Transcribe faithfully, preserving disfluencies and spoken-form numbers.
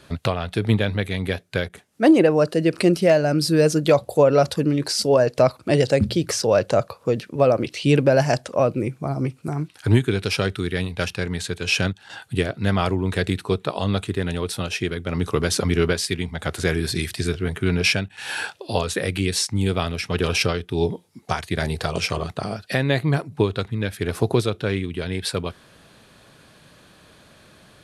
talán több mindent megengedtek. Mennyire volt egyébként jellemző ez a gyakorlat, hogy mondjuk szóltak, egyáltalán kik szóltak, hogy valamit hírbe lehet adni, valamit nem? Hát működött a sajtóirányítás természetesen, ugye nem árulunk el titkot, annak idején a nyolcvanas években, amikor besz- amiről beszélünk, meg hát az előző évtizedben különösen, az egész nyilvános magyar sajtó pártirányítás alatt állt. Ennek voltak mindenféle fokozatai, ugye a Népszava